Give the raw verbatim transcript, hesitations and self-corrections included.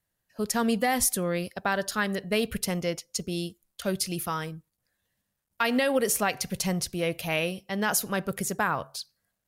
He'll tell me their story about a time that they pretended to be totally fine. I know what it's like to pretend to be okay, and that's what my book is about.